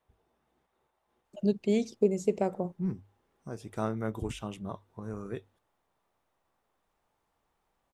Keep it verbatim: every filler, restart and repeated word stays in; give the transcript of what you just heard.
Un autre pays qu'ils connaissaient pas, quoi. Hmm. Ouais, c'est quand même un gros changement. Oui, oui, oui.